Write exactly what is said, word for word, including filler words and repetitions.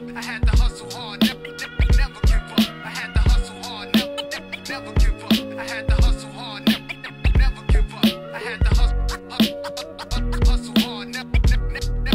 I had to hustle hard, never, never, never give up. I had to hustle hard, never, never, never give up. I had to hustle hard, never, never, never give up. I had to hustle, hustle, hustle hard, never.